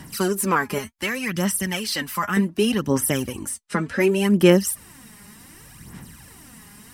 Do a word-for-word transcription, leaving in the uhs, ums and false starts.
Foods Market. They're your destination for unbeatable savings. From premium gifts